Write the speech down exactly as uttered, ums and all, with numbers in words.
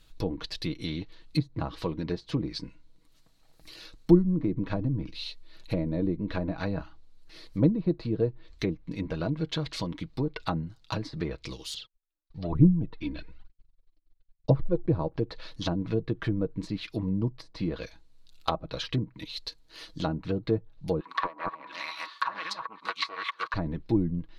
punkt de ist Nachfolgendes zu lesen. Bullen geben keine Milch, Hähne legen keine Eier. Männliche Tiere gelten in der Landwirtschaft von Geburt an als wertlos. Wohin mit ihnen? Oft wird behauptet, Landwirte kümmerten sich um Nutztiere. Aber das stimmt nicht. Landwirte wollen keine Hähne, keine Bullen,